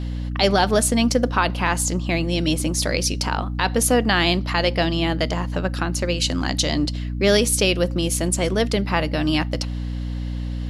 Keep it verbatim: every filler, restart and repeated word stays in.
I love listening to the podcast and hearing the amazing stories you tell. Episode nine, Patagonia, the death of a conservation legend, really stayed with me since I lived in Patagonia at the time.